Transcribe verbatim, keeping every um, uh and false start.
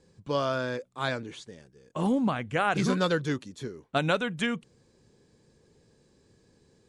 but I understand it. Oh, my God. He's Who? another Dookie, too. Another Duke.